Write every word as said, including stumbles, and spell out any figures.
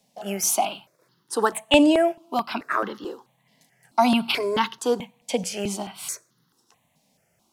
you say. So what's in you will come out of you. Are you connected to Jesus?